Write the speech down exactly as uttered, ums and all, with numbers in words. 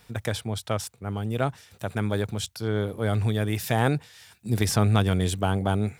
érdekes, most azt nem annyira, tehát nem vagyok most ö, olyan hunyadi fan, viszont nagyon is bánkban